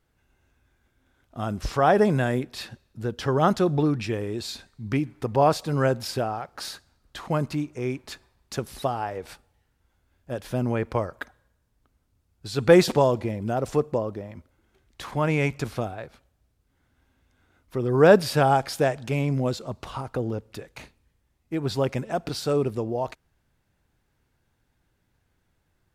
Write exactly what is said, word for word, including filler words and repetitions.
On Friday night, the Toronto Blue Jays beat the Boston Red Sox twenty-eight to five at Fenway Park. This is a baseball game, not a football game. twenty-eight to five. For the Red Sox, that game was apocalyptic. It was like an episode of The Walking